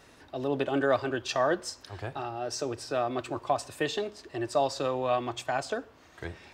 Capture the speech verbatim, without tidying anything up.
a little bit under one hundred shards. Okay. Uh, so it's uh, much more cost efficient, and it's also uh, much faster. Great.